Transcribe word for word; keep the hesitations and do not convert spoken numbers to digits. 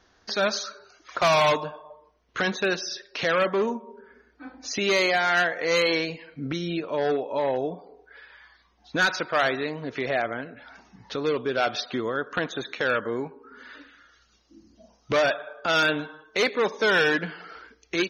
princess called Princess Caraboo, C A R A B O O. It's not surprising if you haven't. It's a little bit obscure, Princess Caraboo. But on April third, eighteen